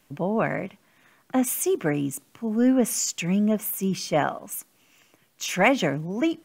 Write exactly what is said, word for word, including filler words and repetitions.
Aboard, a sea breeze blew a string of seashells. Treasure leaped